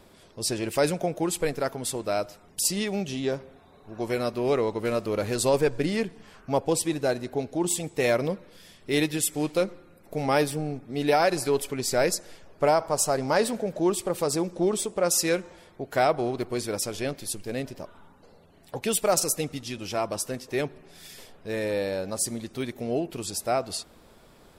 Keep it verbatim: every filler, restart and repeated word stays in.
Ou seja, ele faz um concurso para entrar como soldado. Se um dia o governador ou a governadora resolve abrir uma possibilidade de concurso interno, ele disputa com mais um, milhares de outros policiais para passarem mais um concurso, para fazer um curso para ser o cabo ou depois virar sargento e subtenente e tal. O que os praças têm pedido já há bastante tempo, é, na similitude com outros estados,